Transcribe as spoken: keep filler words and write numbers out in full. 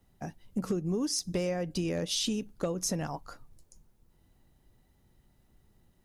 include moose, bear, deer, sheep, goats, and elk.